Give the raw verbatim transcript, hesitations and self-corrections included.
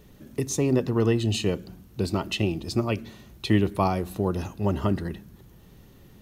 It's saying that the relationship does not change. It's not like two to five, four to one hundred.